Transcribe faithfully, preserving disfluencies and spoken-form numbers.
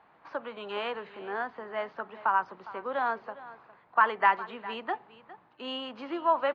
sobre dinheiro e finanças, é sobre falar sobre segurança, qualidade de vida e desenvolver